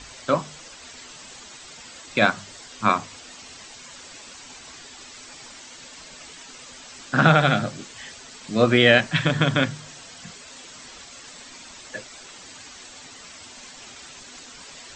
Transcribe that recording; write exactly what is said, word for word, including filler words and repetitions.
तो क्या? हाँ। वो भी है।